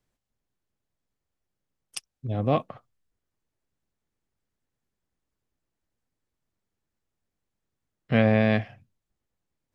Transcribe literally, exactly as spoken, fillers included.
やば。え